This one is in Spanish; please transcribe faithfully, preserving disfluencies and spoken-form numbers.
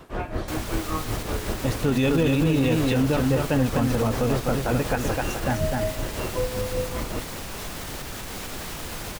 Estudió violín y dirección de orquesta en el Conservatorio Estatal de Kazajstán.